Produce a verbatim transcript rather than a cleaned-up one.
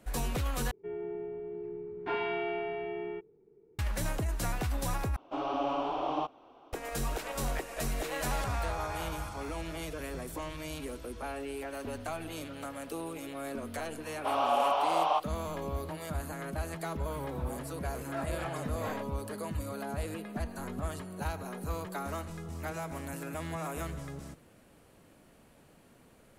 Yo estoy pa' ligar a tu estado lindo, no me tuvimos de local de arriba de TikTok. Conmigo esa gata se escapó, en su casa nadie lo notó. Que conmigo la baby esta noche la pasó cabrón. Gata ponerse en modo avión.